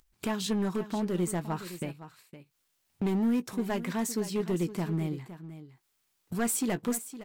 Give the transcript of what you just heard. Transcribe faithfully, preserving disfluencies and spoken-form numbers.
car je me repens de les avoir faits. Mais Noé trouva grâce aux yeux de l'Éternel. Voici la postérité